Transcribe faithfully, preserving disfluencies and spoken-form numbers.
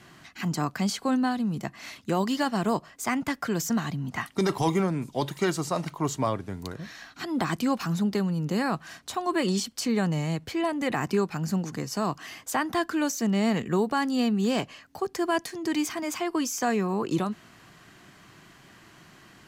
한적한 시골 마을입니다. 여기가 바로 산타클로스 마을입니다. 근데 거기는 어떻게 해서 산타클로스 마을이 된 거예요? 한 라디오 방송 때문인데요. 천구백이십칠 년에 핀란드 라디오 방송국에서 산타클로스는 로바니에미의 코트바 툰두리 산에 살고 있어요. 이런